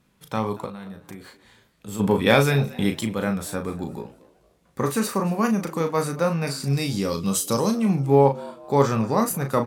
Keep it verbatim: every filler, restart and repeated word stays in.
та виконання тих зобов'язань, які бере на себе Google. Процес формування такої бази даних не є одностороннім, бо кожен власник